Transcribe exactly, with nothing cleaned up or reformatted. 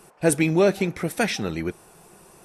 has been working professionally with